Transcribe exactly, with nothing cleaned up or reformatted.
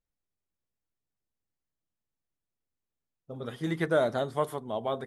طب ما تحكي لي كده، تعالى نفضفض مع بعض